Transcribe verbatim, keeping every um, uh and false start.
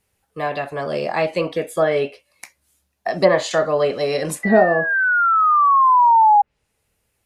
No, definitely. I think it's like been a struggle lately. And so